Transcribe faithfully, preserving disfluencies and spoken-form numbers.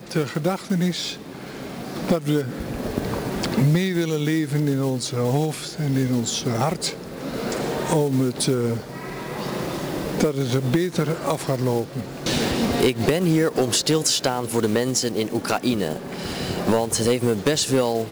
De gedachtenis dat we mee willen leven in ons hoofd en in ons hart, om het, uh, dat het er beter af gaat lopen. Ik ben hier om stil te staan voor de mensen in Oekraïne, want het heeft me best wel